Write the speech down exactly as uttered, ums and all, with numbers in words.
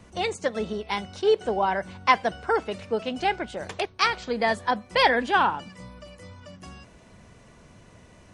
instantly heat and keep the water at the perfect cooking temperature. It actually does a better job.